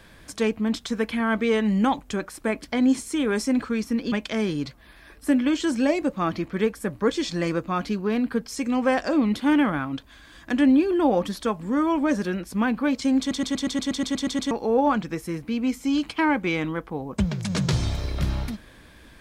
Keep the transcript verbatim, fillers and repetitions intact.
Statement to the Caribbean not to expect any serious increase in economic aid. Saint Lucia's Labour Party predicts the British Labour Party win could signal their own turnaround, and a new law to stop rural residents migrating to or, and this is B B C Caribbean Report.